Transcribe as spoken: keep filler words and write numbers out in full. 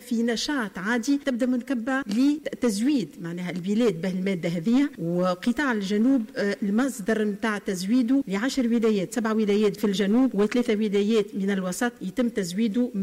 في نشاط عادي تبدأ منكبة لتزويد معناها البلاد بهالمادة هذه، وقطاع الجنوب المصدر نتاع تزويده لعشر ولايات، سبع ولايات في الجنوب وثلاثة ولايات من الوسط يتم تزويده